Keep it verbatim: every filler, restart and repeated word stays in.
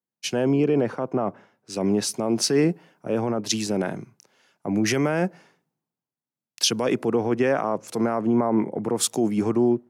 značné míry nechat na zaměstnanci a jeho nadřízeném. A můžeme třeba i po dohodě, a v tom já vnímám obrovskou výhodu